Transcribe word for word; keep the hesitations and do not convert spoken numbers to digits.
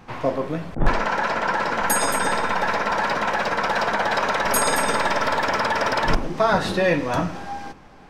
Probably. The power steering ram